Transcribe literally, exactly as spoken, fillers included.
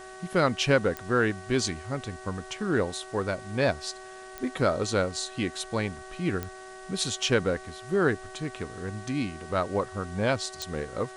He found Chebec very busy hunting for materials for that nest because, as he explained to Peter, Missus Chebec is very particular indeed about what her nest is made of.